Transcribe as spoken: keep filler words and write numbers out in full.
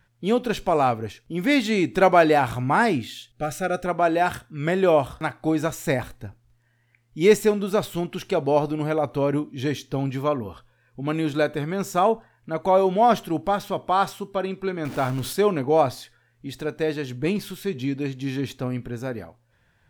Em outras palavras, em vez de trabalhar mais, passar a trabalhar melhor na coisa certa. E esse é um dos assuntos que abordo no relatório Gestão de Valor, uma newsletter mensal na qual eu mostro o passo a passo para implementar no seu negócio estratégias bem-sucedidas de gestão empresarial.